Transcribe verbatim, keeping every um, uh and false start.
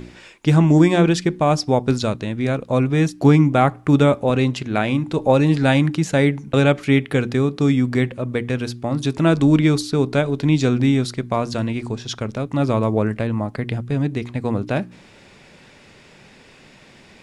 कि हम moving average के पास वापस जाते हैं, we are always going back to the orange line. तो ऑरेंज लाइन की साइड अगर आप ट्रेड करते हो तो you get a better response. जितना दूर ये उससे होता है उतनी जल्दी ये उसके पास जाने की कोशिश करता है, उतना ज़्यादा वॉलेटाइल मार्केट यहाँ पे हमें देखने को मिलता है।